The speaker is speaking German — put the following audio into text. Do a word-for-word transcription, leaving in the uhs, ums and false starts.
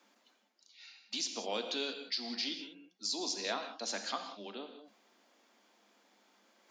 Dies bereute Zhu Jin so sehr, dass er krank wurde